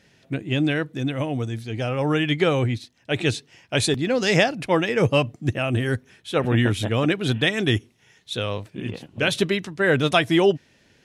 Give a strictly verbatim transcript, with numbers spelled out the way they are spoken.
in their in their home where they've they got it all ready to go. He's I guess I said, you know, they had a tornado up down here several years ago, and it was a dandy. So it's yeah. best to be prepared. That's like the old